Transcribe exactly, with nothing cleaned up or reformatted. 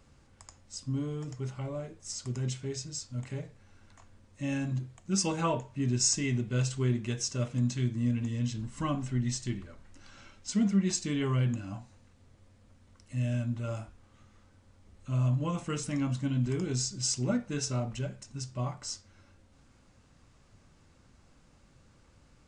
Smooth with highlights, with edge faces, okay? And this will help you to see the best way to get stuff into the Unity engine from three D Studio. So we're in three D Studio right now, and uh, um, one of the first things I'm going to do is select this object, this box,